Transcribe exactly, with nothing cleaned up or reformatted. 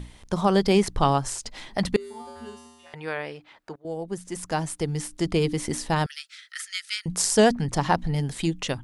The holidays passed, and before the close of January, the war was discussed in Mister Davis's family as an event certain to happen in the future.